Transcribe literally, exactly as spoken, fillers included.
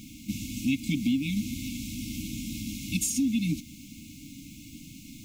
They could be there. It's still getting